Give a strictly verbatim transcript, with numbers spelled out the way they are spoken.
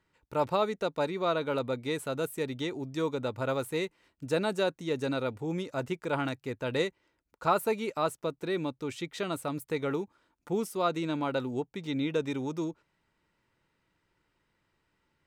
ಪ್ರಭಾವಿತ ಪರಿವಾರಗಳ ಬಗ್ಗೆ ಸದಸ್ಯರಿಗೆ ಉದ್ಯೋಗದ ಭರವಸೆ, ಜನಜಾತಿಯ ಜನರ ಭೂಮಿ ಅಧಿಗ್ರಹಣಕ್ಕೆ ತಡೆ, ಖಾಸಗಿ ಆಸ್ಪತ್ರೆ ಮತ್ತು ಶಿಕ್ಷಣ ಸಂಸ್ಥೆಗಳು ಭೂಸ್ವಾಧೀನ ಮಾಡಲು ಒಪ್ಪಿಗೆ ನೀಡದಿರುವುದು